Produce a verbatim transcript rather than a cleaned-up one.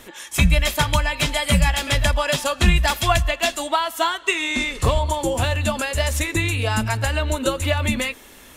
Si tienes amor, alguien ya llegará en mente. Por eso grita fuerte que tú vas a ti. Como mujer yo me decidí a cantarle al mundo que a mí me...